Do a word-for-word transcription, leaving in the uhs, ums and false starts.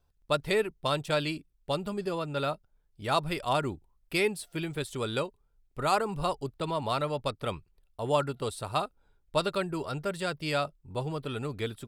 పథేర్ పాంచాలి పంతొమ్మిది వందల యాభై ఆరు కేన్స్ ఫిల్మ్ ఫెస్టివల్లో ప్రారంభ ఉత్తమ మానవ పత్రం అవార్డుతో సహా పదకొండు అంతర్జాతీయ బహుమతులను గెలుచుకున్నారు.